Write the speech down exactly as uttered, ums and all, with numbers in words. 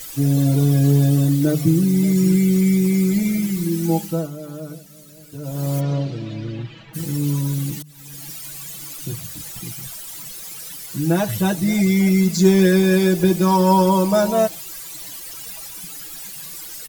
النبي مقدر نه خدیجه به دامنه